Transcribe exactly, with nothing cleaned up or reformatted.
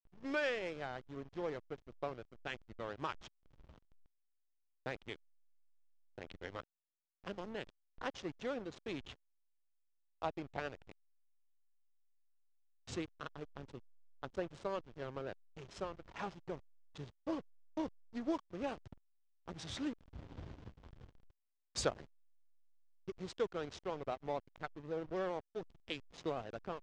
May uh, you enjoy your Christmas bonus, and thank you very much. Thank you. Thank you very much. I'm on next. Actually, during the speech, I've been panicking. See, I, I, I'm, I'm saying to Sandra here on my left, hey, Sandra, how's it going? She says, oh, oh, you woke me up. I was asleep. Sorry. He's still going strong about market capitalism. We're on our forty-eighth slide. I can't